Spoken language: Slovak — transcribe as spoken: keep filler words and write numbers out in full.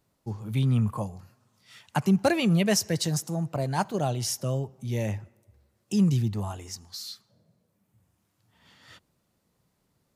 výnimkou. A tým prvým nebezpečenstvom pre naturalistov je individualizmus.